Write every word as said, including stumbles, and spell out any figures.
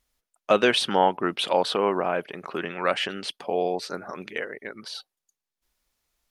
Other small groups also arrived including Russians, Poles and Hungarians.